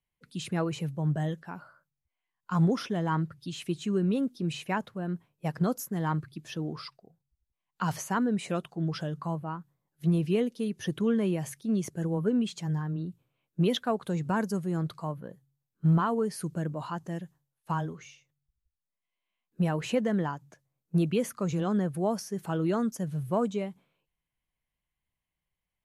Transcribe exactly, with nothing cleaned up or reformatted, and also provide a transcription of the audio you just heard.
Lampki śmiały się w bąbelkach, a muszle lampki świeciły miękkim światłem, jak nocne lampki przy łóżku. A w samym środku Muszelkowa, w niewielkiej, przytulnej jaskini z perłowymi ścianami, mieszkał ktoś bardzo wyjątkowy, mały superbohater Faluś. Miał siedem lat, niebiesko-zielone włosy falujące w wodzie